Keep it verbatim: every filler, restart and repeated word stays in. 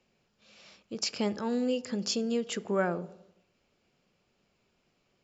It can only continue to grow.